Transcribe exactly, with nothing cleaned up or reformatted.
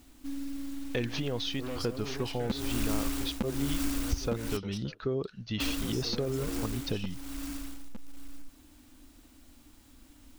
Elle vit ensuite près de Florence Villa Ruspoli, San Domenico di Fiesole en Italie.